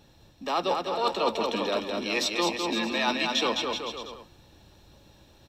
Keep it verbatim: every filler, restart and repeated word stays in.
dado otra oportunidad. Y esto me han dicho.